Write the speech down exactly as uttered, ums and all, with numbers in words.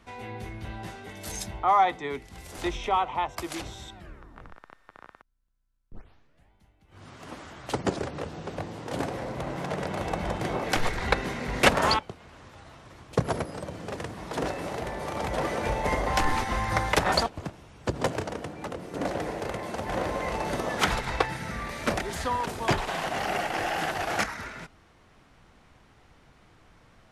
All right, dude. This shot has to be...